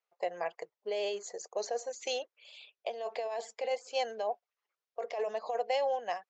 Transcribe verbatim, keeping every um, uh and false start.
en marketplaces, cosas así, en lo que vas creciendo, porque a lo mejor de una